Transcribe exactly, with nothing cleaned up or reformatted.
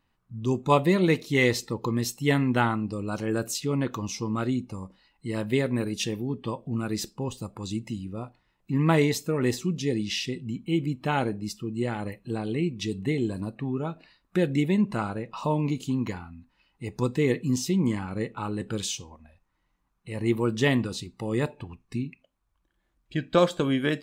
Dopo averle chiesto come stia andando la relazione con suo marito e averne ricevuto una risposta positiva, il maestro le suggerisce di evitare di studiare la legge della natura per diventare Hongyi Kingan e poter insegnare alle persone. E rivolgendosi poi a tutti: piuttosto vivete